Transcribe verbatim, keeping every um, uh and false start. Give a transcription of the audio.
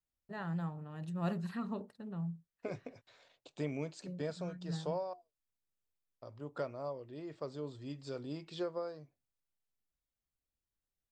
Não, não, não é de uma hora para outra, não. Que tem muitos que Tem que pensam que guardar. só abrir o canal ali, fazer os vídeos ali, que já vai.